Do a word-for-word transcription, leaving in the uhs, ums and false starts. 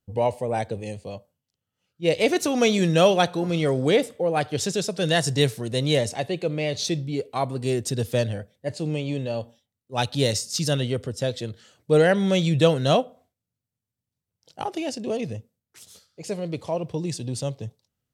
brought for lack of info. Yeah, if it's a woman you know, like a woman you're with, or like your sister or something, that's different. Then yes, I think a man should be obligated to defend her. That's a woman you know. Like, yes, she's under your protection. But a woman you don't know, I don't think he has to do anything. Except for maybe call the police or do something.